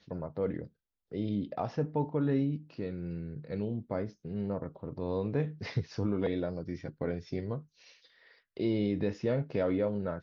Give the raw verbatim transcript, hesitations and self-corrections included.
reformatorio. Y hace poco leí que en, en un país, no recuerdo dónde, solo leí la noticia por encima, y decían que había una